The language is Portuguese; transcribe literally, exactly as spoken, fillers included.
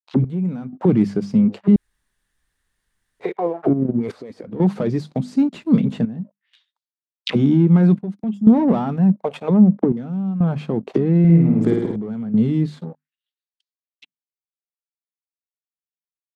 Indignado por isso, assim, que o influenciador faz isso conscientemente, né? E, mas o povo continua lá, né? Continua me apoiando, acha ok, não vê problema nisso.